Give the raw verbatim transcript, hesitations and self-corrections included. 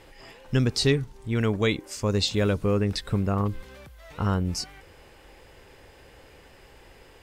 Number two, you want to wait for this yellow building to come down, and